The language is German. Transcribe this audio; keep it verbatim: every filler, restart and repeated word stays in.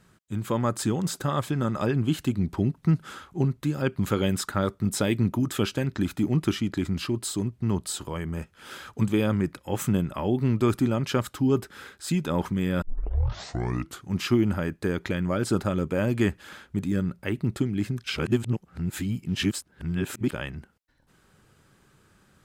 Informationstafeln an allen wichtigen Punkten und die Alpenvereinskarten zeigen gut verständlich die unterschiedlichen Schutz- und Nutzräume. Und wer mit offenen Augen durch die Landschaft tourt, sieht auch mehr Gold und Schönheit der Kleinwalsertaler Berge mit ihren eigentümlichen Schreibnoten wie in Schiffsnelfbein.